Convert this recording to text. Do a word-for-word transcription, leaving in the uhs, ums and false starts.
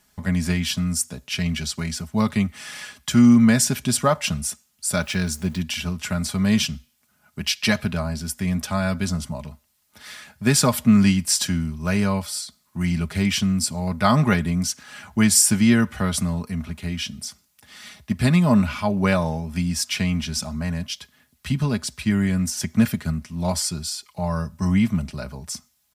organizations that changes ways of working, to massive disruptions, such as the digital transformation, which jeopardizes the entire business model. This often leads to layoffs, relocations, or downgradings with severe personal implications. Depending on how well these changes are managed, people experience significant losses or bereavement levels.